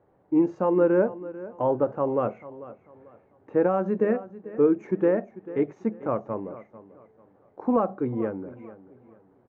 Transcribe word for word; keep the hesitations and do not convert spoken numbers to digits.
İnsanları aldatanlar, terazide, ölçüde eksik tartanlar, kul hakkı yiyenler,